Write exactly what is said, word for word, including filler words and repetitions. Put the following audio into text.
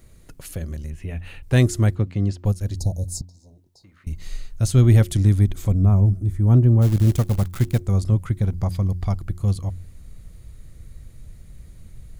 families. Yeah. Thanks, Michael Kenny, sports editor at Citizen T V. That's where we have to leave it for now. If you're wondering why we didn't talk about cricket, there was no cricket at Buffalo Park because of